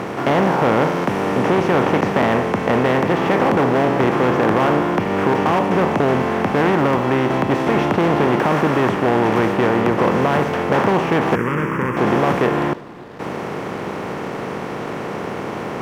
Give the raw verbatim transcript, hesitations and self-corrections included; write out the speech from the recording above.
and her in case you're a Kicks fan, and then just check out the wallpapers that run throughout the home. Very lovely. You switch teams when you come to this wall over here. You've got nice metal strips that run across to demarcate